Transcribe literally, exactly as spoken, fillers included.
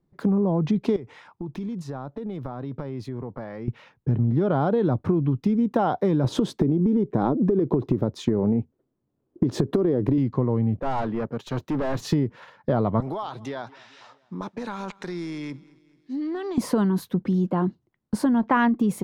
tecnologiche utilizzate nei vari paesi europei per migliorare la produttività e la sostenibilità delle coltivazioni. Il settore agricolo in Italia, per certi versi, è all'avanguardia, ma per altri... Non ne sono stupita. Sono tanti i